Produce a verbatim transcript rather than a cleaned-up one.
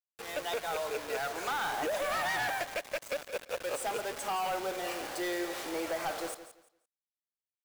And that got old, never mind. But some of the taller women do need to have just